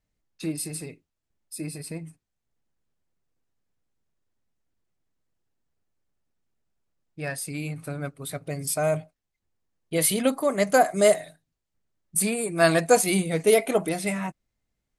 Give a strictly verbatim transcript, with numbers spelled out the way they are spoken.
Sí, sí, sí. Sí, sí, sí. Y así, entonces me puse a pensar. Y así, loco, neta, me... Sí, la neta sí. Ahorita ya que lo pienso, ya.